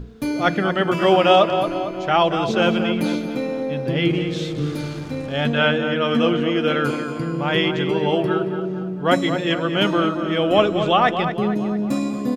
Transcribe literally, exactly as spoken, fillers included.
I can remember growing up, child of the seventies, in the eighties, and uh, you know, those of you that are my age and a little older, recognize and remember, you know, what it was like in